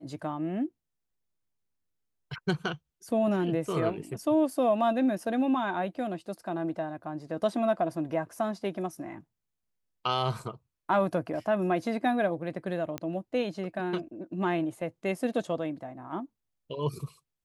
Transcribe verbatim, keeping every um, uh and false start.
時間。そうなんですよ。そうなんですよ。そうそう。まあでもそれもまあ愛嬌の一つかなみたいな感じで、私もだからその逆算していきますね。ああ、会うときは多分まあいちじかんぐらい遅れてくるだろうと思って、いちじかんまえに設定するとちょうどいいみたいな。お